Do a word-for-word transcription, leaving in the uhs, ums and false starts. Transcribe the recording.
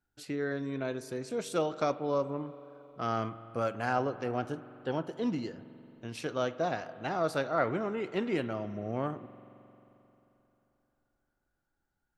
here in the United States. There's still a couple of them, um, but now look, they went to they went to India and shit like that. Now it's like, all right, we don't need India no more.